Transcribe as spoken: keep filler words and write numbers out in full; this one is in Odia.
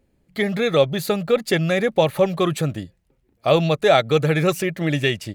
ୱିକେଣ୍ଡ୍‌ରେ ରବି ଶଙ୍କର ଚେନ୍ନାଇରେ ପରଫର୍ମ କରୁଛନ୍ତି, ଆଉ ମତେ ଆଗ ଧାଡ଼ିର ସିଟ୍ ମିଳିଯାଇଚି!